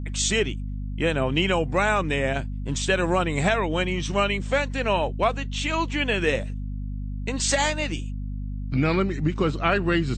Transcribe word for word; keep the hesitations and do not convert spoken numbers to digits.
City. You know, Nino Brown there, instead of running heroin, he's running fentanyl while the children are there. Insanity. Now, let me, because I raised